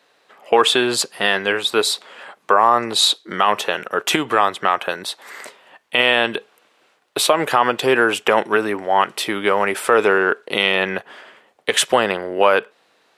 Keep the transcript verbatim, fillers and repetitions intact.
horses, and there's this bronze mountain, or two bronze mountains, and some commentators don't really want to go any further in explaining what